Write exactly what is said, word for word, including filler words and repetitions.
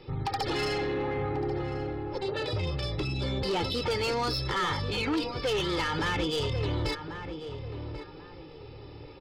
Y aquí tenemos a Luis de la Margue.